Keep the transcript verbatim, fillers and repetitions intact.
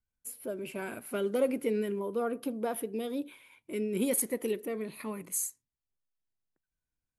فمش ع... فلدرجة ان الموضوع ركب بقى في دماغي ان هي الستات اللي بتعمل الحوادث.